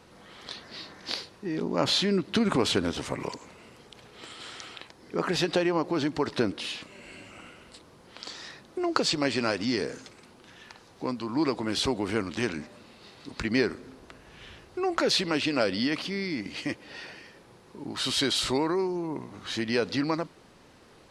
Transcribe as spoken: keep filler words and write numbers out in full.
Eu assino tudo que você Neuza falou. Eu acrescentaria uma coisa importante. Nunca se imaginaria, quando Lula começou o governo dele, o primeiro, nunca se imaginaria que o sucessor seria Dilma na